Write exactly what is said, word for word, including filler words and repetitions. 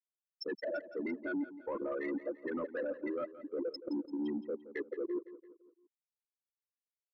Se caracterizan por la orientación operativa de los conocimientos que producen.